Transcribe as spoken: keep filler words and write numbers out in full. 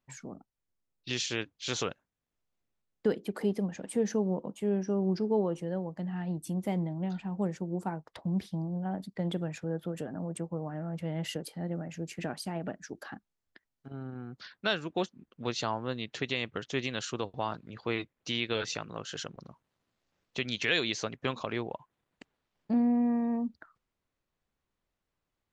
说了。及时止损。对，就可以这么说，就是说我，就是说，如果我觉得我跟他已经在能量上，或者说无法同频了，跟这本书的作者呢，我就会完完全全舍弃了这本书，去找下一本书看。嗯，那如果我想问你推荐一本最近的书的话，你会第一个想到的是什么呢？就你觉得有意思，你不用考虑我。嗯，